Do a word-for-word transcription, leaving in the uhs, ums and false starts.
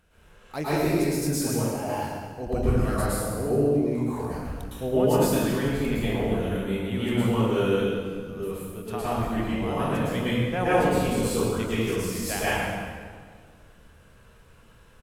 I think it's just like that. Open your eyes to holy crap. Well, once the dream team came over there, I mean, he was one of the, the, the top three people on it. I mean, that, that team was so ridiculously stacked.